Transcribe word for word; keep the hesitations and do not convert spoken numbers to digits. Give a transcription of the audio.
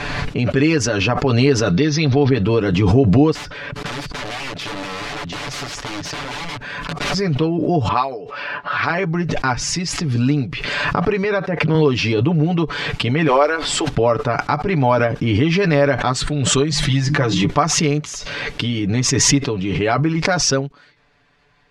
Empresa japonesa desenvolvedora de robôs de assistência apresentou o H A L, Hybrid Assistive Limb, a primeira tecnologia do mundo que melhora, suporta, aprimora e regenera as funções físicas de pacientes que necessitam de reabilitação